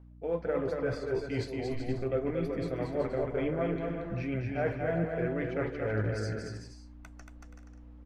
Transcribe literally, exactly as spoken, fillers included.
Oltre allo stesso Eastwood, i protagonisti sono Morgan Freeman, Gene Hackman e Richard Harris.